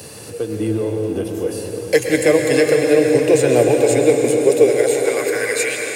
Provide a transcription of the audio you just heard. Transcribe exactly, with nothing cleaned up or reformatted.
Suspendido después. Explicaron que ya caminaron juntos en la votación del presupuesto de gastos de la Federación.